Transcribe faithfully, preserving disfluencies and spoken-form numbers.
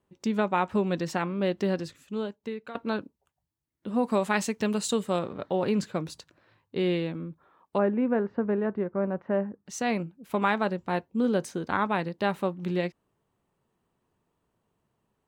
de var bare på med det samme med det her, det skal finde ud af. Det er godt, når H K var faktisk ikke dem, der stod for overenskomst. Øhm, og alligevel så vælger de at gå ind og tage sagen. For mig var det bare et midlertidigt arbejde, derfor ville jeg ikke